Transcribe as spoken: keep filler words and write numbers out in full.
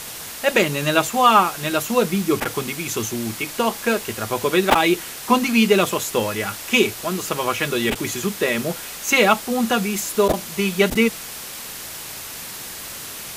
Ebbene, nella sua, nella sua video che ha condiviso su TikTok, che tra poco vedrai, condivide la sua storia, che quando stava facendo gli acquisti su Temu si è appunto visto degli addetti